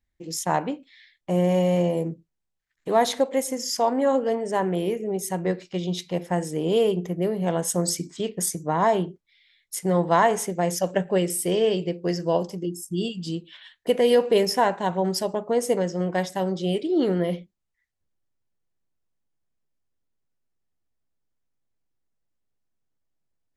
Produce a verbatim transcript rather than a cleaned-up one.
sabe? É, eu acho que eu preciso só me organizar mesmo e saber o que que a gente quer fazer, entendeu? Em relação se fica, se vai, se não vai, se vai só para conhecer e depois volta e decide. Porque daí eu penso, ah, tá, vamos só para conhecer, mas vamos gastar um dinheirinho, né?